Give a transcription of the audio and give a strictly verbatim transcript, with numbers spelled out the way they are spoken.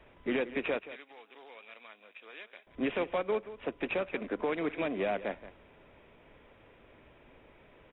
или отпечатки любого другого нормального человека не совпадут с отпечатками какого-нибудь маньяка.